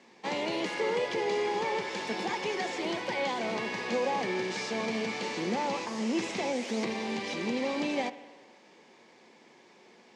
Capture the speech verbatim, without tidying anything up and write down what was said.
今を愛していこう君の未来